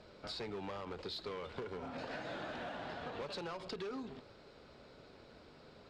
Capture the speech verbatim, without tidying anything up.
A single mom at the store. What's an elf to do?